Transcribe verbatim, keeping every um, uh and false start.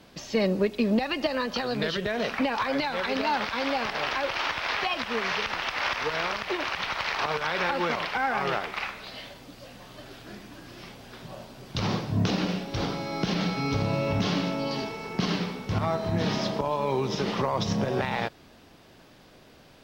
Sin, which you've never done on television. I've never done it. No, I know, I know, I know. I beg you. Well, all right, I okay, will. All right. All right. Darkness falls across the land.